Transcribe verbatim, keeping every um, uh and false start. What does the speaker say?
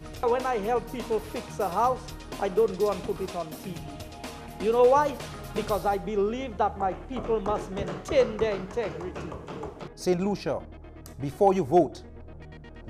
When I help people fix a house, I don't go and put it on T V. You know why? Because I believe that my people must maintain their integrity. Saint Lucia, before you vote,